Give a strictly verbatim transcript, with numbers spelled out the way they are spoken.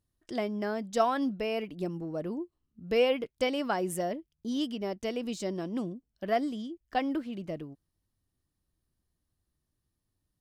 ಸ್ಕಾಟ್ಲೆಂಡ್‌ನ John Baird ಎಂಬುವರು Baird televisor ಈಗಿನ television ಅನ್ನು ರಲ್ಲಿ ಕಂಡುಹಿಡಿದರು.